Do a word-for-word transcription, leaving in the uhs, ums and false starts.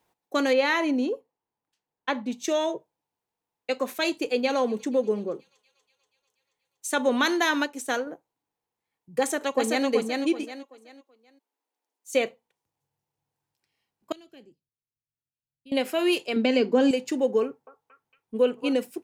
kono yaari ni addi coow e ko fayti e ñalawma cuɓogol ngol sabu manda Macky Sall gasata ko ñande ɗiɗi seet kono kadi ina fawi e mbele golle cuɓogol ngol ina